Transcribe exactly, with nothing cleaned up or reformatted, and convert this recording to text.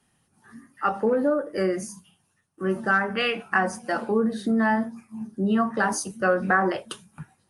Apollo is regarded as the original neoclassical ballet.